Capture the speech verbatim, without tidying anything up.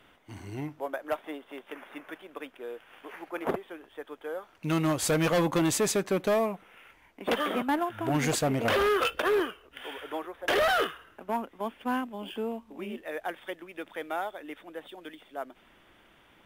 Mmh. Bon, ben là, c'est une petite brique. Vous, vous connaissez ce, cet auteur? Non, non. Samira, vous connaissez cet auteur? J'ai mal entendu. Bonjour, Samira. Bonjour, Samira. Bon, bonsoir, bonjour. Oui, euh, Alfred Louis de Prémar, Les fondations de l'islam.